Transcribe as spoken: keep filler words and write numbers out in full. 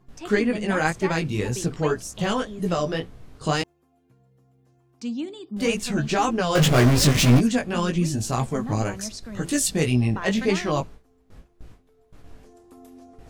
Creative Interactive Ideas supports talent development, client Do you need updates her job knowledge by researching new technologies and software products, participating in educational